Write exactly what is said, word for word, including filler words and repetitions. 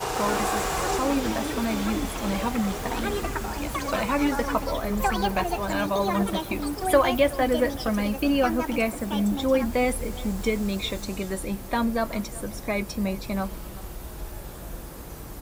So this is probably the best one I've used, and I haven't used that yet. But I have used a couple, and this is the best one out of all the ones I've used. So I guess that is it for my video. I hope you guys have enjoyed this. If you did, make sure to give this a thumbs up and to subscribe to my channel.